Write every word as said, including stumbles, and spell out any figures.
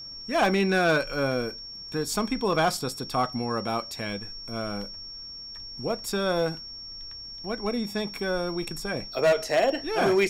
Yeah, I mean, uh, uh, there's, some people have asked us to talk more about Ted. Uh, what, uh, what, what do you think uh, we could say about Ted? Yeah, I mean, we